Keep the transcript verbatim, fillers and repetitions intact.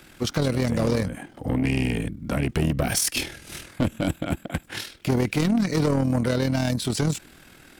Euskal Herrian gaude. Honi dari Pays Basque. Quebecen edo Montrealen hain zuzen?